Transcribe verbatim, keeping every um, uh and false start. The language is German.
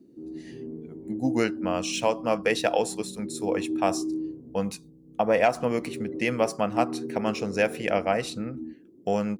Googelt mal, schaut mal, welche Ausrüstung zu euch passt. Und aber erstmal wirklich mit dem, was man hat, kann man schon sehr viel erreichen. Und